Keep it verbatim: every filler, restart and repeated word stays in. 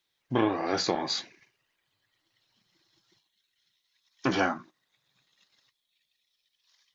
Brr, Restaurants. Ja.